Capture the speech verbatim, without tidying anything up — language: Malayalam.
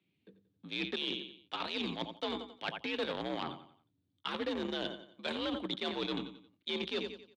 വീട്ടിൽ തറയിൽ മൊത്തം പട്ടിയുടെ രോമമാണ്. അവിടെ നിന്ന് വെള്ളം കുടിക്കാൻ പോലും എനിക്ക്